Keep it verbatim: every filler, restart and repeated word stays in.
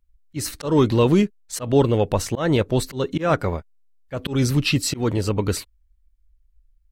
из второй главы соборного послания апостола Иакова, который звучит сегодня за богословием.